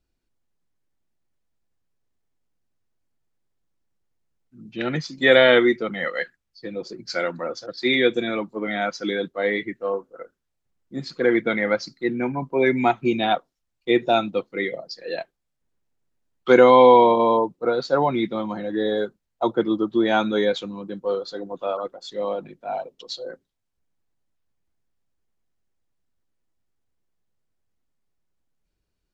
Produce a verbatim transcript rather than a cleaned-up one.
Yo ni siquiera he visto nieve, siendo sincero, en verdad. O sea, sí, yo he tenido la oportunidad de salir del país y todo, pero yo ni siquiera he visto nieve, así que no me puedo imaginar qué tanto frío hacia allá. Pero, pero debe ser bonito, me imagino que, aunque tú estés estudiando y eso al mismo tiempo debe ser como estar de vacaciones y tal. Entonces,